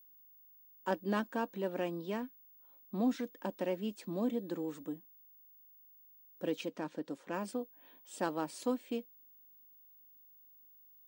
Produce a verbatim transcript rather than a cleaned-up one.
Одна капля вранья может отравить море дружбы. Прочитав эту фразу, сова Софи